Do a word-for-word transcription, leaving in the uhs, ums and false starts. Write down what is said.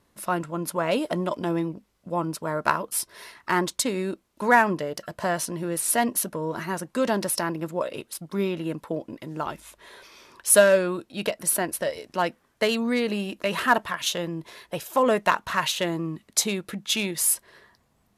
find one's way and not knowing one's whereabouts, and two, grounded, a person who is sensible and has a good understanding of what is really important in life. So you get the sense that, like, they really, they had a passion, they followed that passion to produce